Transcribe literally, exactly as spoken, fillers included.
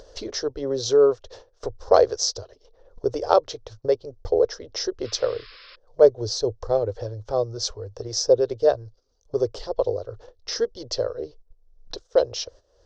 future be reserved for private study, with the object of making poetry tributary. Wegg was so proud of having found this word that he said it again, with a capital letter, tributary to friendship.